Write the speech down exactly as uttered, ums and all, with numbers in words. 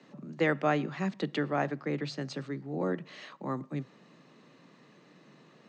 thereby you have to derive a greater sense of reward or